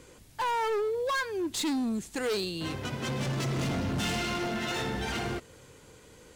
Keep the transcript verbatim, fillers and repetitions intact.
Uh, one, two, three.